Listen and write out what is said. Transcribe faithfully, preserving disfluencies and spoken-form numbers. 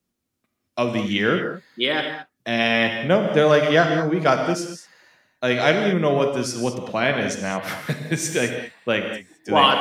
of the year. Yeah. And no, they're like, yeah, no, we got this. Like, I don't even know what this, what the plan is now. It's like, like, do well, they,